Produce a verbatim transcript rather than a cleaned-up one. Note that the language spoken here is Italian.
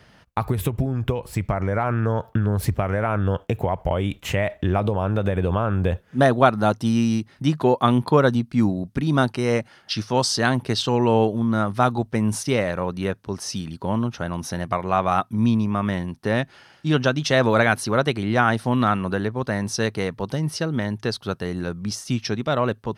A questo punto si parleranno, non si parleranno? E qua poi c'è la domanda delle domande. Beh, guarda, ti dico ancora di più. Prima che ci fosse anche solo un vago pensiero di Apple Silicon, cioè non se ne parlava minimamente, io già dicevo, ragazzi, guardate che gli iPhone hanno delle potenze che potenzialmente, scusate il bisticcio di parole, pot-